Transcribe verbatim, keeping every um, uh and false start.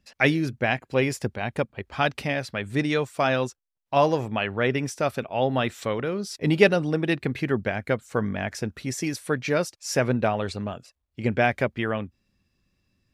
I use Backblaze to back up my podcast, my video files, all of my writing stuff, and all my photos. And you get unlimited computer backup for Macs and P Cs for just seven dollars a month. You can back up your own